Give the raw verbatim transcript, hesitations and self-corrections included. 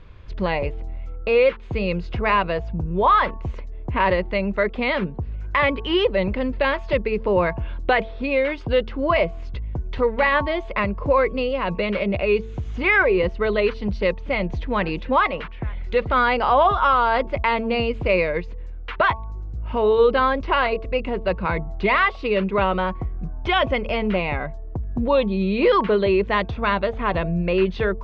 place. It seems Travis once had a thing for Kim, and even confessed it before. But here's the twist. Travis and Courtney have been in a serious relationship since twenty twenty, defying all odds and naysayers. But hold on tight, because the Kardashian drama doesn't end there. Would you believe that Travis had a major